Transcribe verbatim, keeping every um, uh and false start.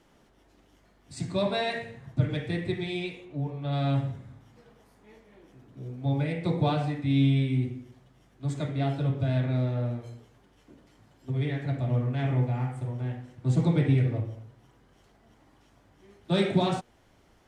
Siccome, permettetemi un, uh, un momento quasi di, non scambiatelo per, uh, non mi viene anche la parola, non è arroganza, non è, non so come dirlo. Noi qua